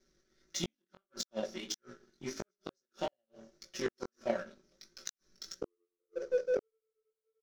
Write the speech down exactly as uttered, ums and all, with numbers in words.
To use the conference call feature, you first place a call to your first party.